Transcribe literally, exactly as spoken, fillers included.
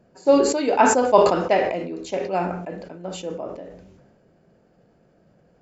so so you ask her for contact and you check lah I'm I'm not sure about that